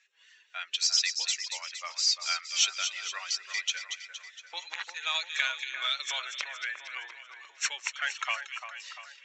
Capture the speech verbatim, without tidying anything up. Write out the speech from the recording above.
um, just to see what's required of us, um, should that need arise in the future. What, what's it like um, uh, volunteering for Coast Guard?